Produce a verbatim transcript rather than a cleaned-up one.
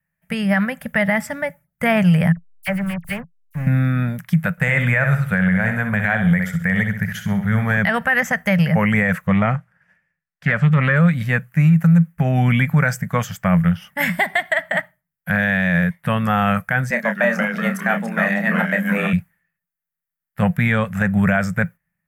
πήγαμε και περάσαμε τέλεια. Ε, Δημήτρη. Mm, κοίτα, τέλεια δεν θα το έλεγα. Είναι μεγάλη λέξη τέλεια γιατί τη χρησιμοποιούμε. Εγώ πέρασα τέλεια. Πολύ εύκολα. Και αυτό το λέω γιατί ήταν πολύ κουραστικός ο Σταύρος. ε, το να κάνεις διακοπές, να πηγαίνεις κάπου με ένα παιδί το οποίο δεν κουράζεται